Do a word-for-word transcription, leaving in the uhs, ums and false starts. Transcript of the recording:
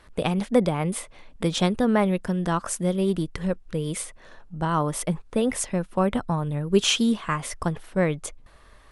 At the end of the dance, the gentleman reconducts the lady to her place, bows, and thanks her for the honor which she has conferred.